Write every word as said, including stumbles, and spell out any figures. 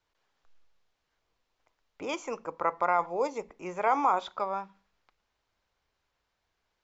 песенка про паровозик из ромашково